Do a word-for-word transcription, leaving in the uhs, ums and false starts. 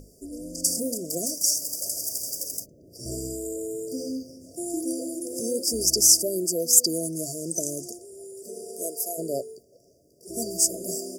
Hey, what? You accused a stranger of stealing your handbag. Then found it. On your shoulder.